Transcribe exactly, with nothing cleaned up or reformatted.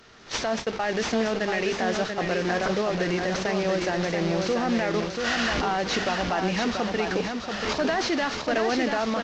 تاسو په د سیمې او د نړۍ تازه خبرونه راوړو او د دې ترڅنګ یو ځانګړی موضوع هم راوړو چې په هغه باندې هم خبرې کوو. خدا چې دا خبرونه دا